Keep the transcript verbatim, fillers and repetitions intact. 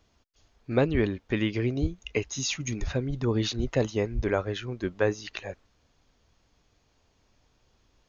Manuel Pellegrini est issu d'une famille d'origine italienne de la région de Basilicate.